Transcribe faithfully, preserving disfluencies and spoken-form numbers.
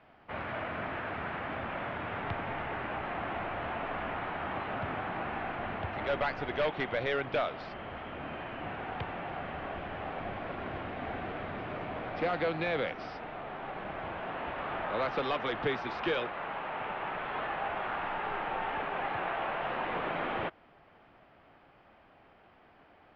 Can go back to the goalkeeper here and does. Thiago Neves. Well, that's a lovely piece of skill.